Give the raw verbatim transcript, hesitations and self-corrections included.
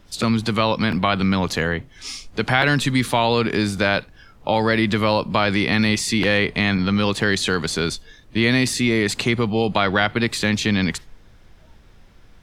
systems development by the military. The pattern to be followed is that already developed by the N A C A and the military services. The N A C A is capable by rapid extension and ex-